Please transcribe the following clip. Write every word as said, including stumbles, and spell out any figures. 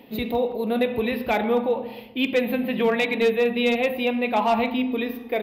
हो उन्होंने पुलिस कर्मियों को ई पेंशन से जोड़ने के निर्देश दिए हैं। सीएम ने कहा है कि पुलिस